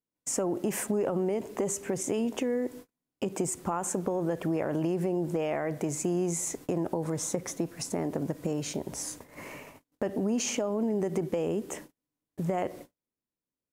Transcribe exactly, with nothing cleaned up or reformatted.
So if we omit this procedure, it is possible that we are leaving there disease in over sixty percent of the patients. But we've shown in the debate that